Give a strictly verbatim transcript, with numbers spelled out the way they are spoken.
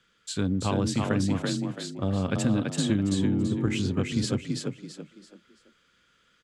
and policy and frameworks, frameworks uh, attendant uh, to, to the purchase of a piece of piece of piece of piece of